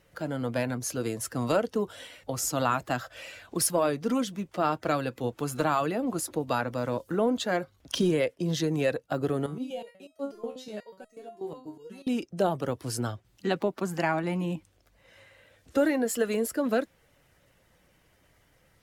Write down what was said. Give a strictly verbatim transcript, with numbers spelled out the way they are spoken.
na nobenem slovenskem vrtu, o solatah. V svoji družbi pa prav lepo pozdravljam gospo Barbaro Lončar, ki je inženir agronomije in področje, o katerem bomo govorili, dobro pozna. Lepo pozdravljeni. Torej na slovenskem vrtu